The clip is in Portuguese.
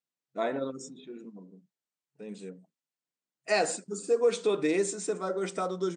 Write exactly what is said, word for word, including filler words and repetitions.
Ainda não assistiu de novo. Entendi. É, se você gostou desse, você vai gostar do